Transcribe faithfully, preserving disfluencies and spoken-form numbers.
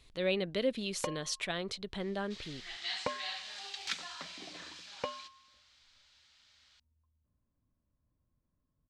There ain't a bit of use in us trying to depend on Pete.